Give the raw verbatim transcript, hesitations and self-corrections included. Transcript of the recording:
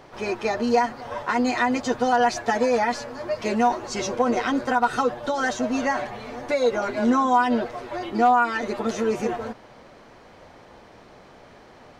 que, que había, han, han hecho todas las tareas que no, se supone, han trabajado toda su vida, pero no han, no han, ¿cómo se suele decir?